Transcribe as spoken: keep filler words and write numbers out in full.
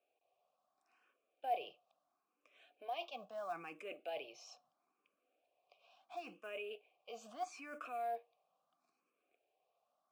Buddy. Mike and Bill are my good buddies. Hey, buddy, is this your car?